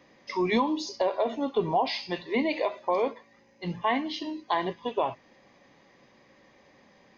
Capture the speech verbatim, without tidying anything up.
Studiums eröffnete Mosch mit wenig Erfolg in Hainichen eine Privatschule.